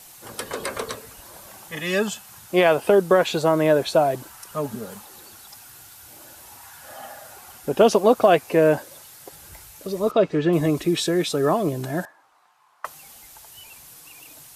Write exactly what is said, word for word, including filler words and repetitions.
It is? Yeah, the third brush is on the other side. Oh, good. It doesn't look like uh, doesn't look like there's anything too seriously wrong in there.